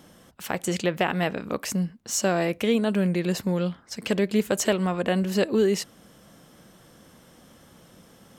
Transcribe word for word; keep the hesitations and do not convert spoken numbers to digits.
og faktisk lade være med at være voksen. Så øh, griner du en lille smule, så kan du ikke lige fortælle mig, hvordan du ser ud i...